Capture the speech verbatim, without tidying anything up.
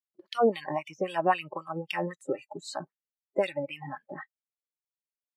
Toinen äiti sillä välin, kun olin käynyt suihkussa. Tervehdin häntä.